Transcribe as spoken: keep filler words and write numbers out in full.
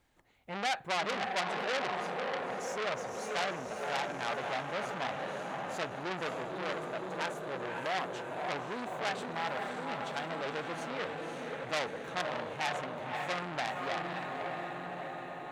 And that brought in a bunch of orders. Sales are starting to flatten out again this month. So Bloomberg reports that Tesla will launch a refreshed Model three in China later this year, though the company hasn't confirmed that yet.